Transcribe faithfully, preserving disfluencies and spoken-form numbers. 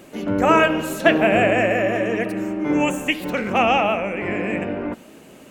Die ganze Welt muss sich tragen.